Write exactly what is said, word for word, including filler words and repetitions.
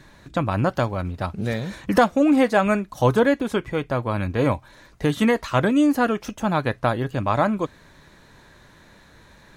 직접 만났다고 합니다. 네. 일단 홍 회장은 거절의 뜻을 표했다고 하는데요. 대신에 다른 인사를 추천하겠다 이렇게 말한 것.